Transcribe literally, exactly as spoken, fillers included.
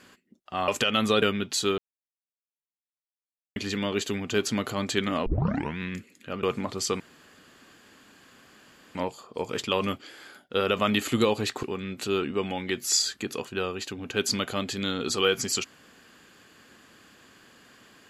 Auf der anderen Seite mit äh, eigentlich immer Richtung Hotelzimmer-Quarantäne, aber ähm, ja, mit Leuten macht das dann auch, auch echt Laune. Äh, da waren die Flüge auch echt cool und äh, übermorgen geht's geht's auch wieder Richtung Hotelzimmer-Quarantäne, ist aber jetzt nicht so